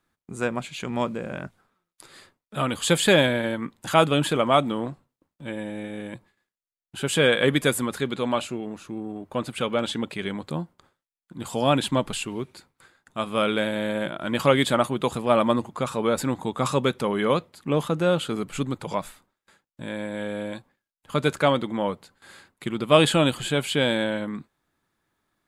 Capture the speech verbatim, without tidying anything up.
זה משהו שהוא מאוד... לא, אני חושב שאחד הדברים שלמדנו, אני חושב ש-איי בי טסט זה מתחיל בתור משהו שהוא קונספט שהרבה אנשים מכירים אותו. לכאורה נשמע פשוט, אבל uh, אני יכול להגיד שאנחנו בתור חברה למדנו כל כך הרבה, עשינו כל כך הרבה טעויות לאורך הדרך, שזה פשוט מטורף. Uh, אני יכול לתת כמה דוגמאות. כאילו, דבר ראשון, אני חושב